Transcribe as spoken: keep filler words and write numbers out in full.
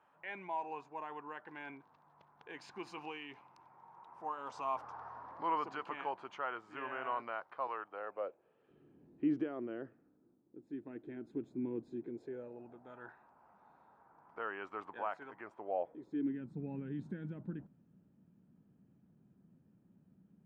end model is what I would recommend exclusively for airsoft. A little bit so difficult to try to zoom yeah. in on that colored there, but he's down there. Let's see if I can't switch the mode so you can see that a little bit better. There he is. There's the yeah, black the, against the wall. You see him against the wall there. He stands out pretty